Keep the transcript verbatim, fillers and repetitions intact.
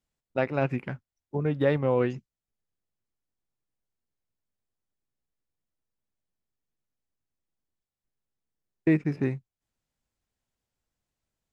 La clásica. Uno y ya y me voy. Sí, sí, sí.